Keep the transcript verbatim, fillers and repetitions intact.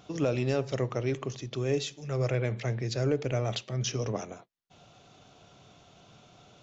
La línia del ferrocarril constitueix una barrera infranquejable per a l'expansió urbana.